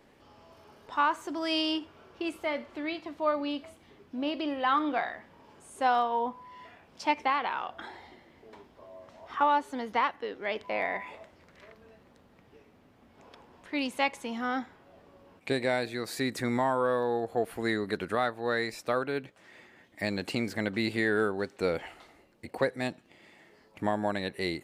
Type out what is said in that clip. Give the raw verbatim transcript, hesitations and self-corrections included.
Possibly, he said three to four weeks, maybe longer. So check that out. How awesome is that boot right there? Pretty sexy, huh? Okay guys, you'll see tomorrow, hopefully we'll get the driveway started and the team's gonna be here with the equipment tomorrow morning at eight.